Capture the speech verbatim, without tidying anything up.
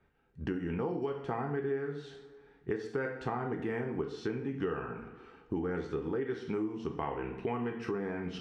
Do you know what time it is? It's that time again with Cindy Gurn, who has the latest news about employment trends,